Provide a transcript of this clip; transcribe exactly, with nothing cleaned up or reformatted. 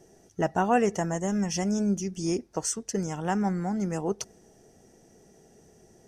La parole est à Madame Jeanine Dubié, pour soutenir l'amendement numéro trois.